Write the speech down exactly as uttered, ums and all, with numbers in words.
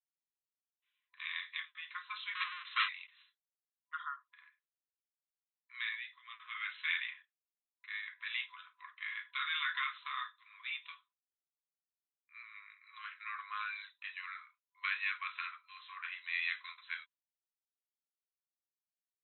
Eh, en mi casa soy más de series. Ajá. Eh, me dedico más a ver series que películas porque estar en la casa comodito. Mm, no es normal que yo vaya a pasar dos horas y media con